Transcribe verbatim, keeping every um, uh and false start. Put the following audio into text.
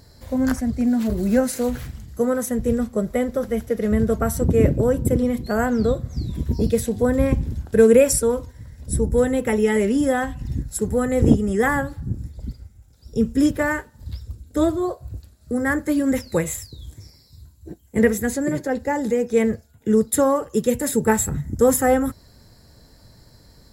cómo no sentirnos orgullosos, cómo no sentirnos contentos de este tremendo paso que hoy Chelín está dando y que supone progreso, supone calidad de vida, supone dignidad, implica todo un antes y un después. En representación de nuestro alcalde, quien luchó y que esta es su casa, todos sabemos